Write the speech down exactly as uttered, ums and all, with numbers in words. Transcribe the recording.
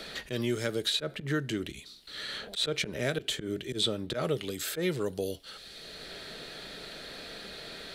and you have accepted your duty. Such an attitude is undoubtedly favorable